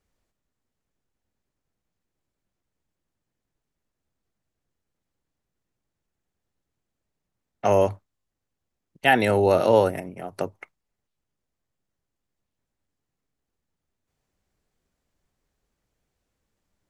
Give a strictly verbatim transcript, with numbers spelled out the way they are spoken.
اه يعني هو اه يعني يعتبر.